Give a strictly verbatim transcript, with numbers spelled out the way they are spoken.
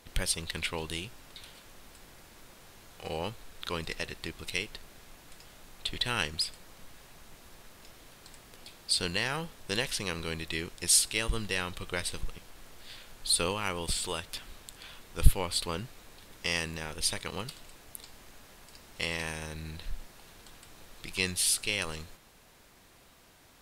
pressing Control D, or going to Edit Duplicate two times. So now, the next thing I'm going to do is scale them down progressively. So I will select the first one, and now the second one, and begin scaling.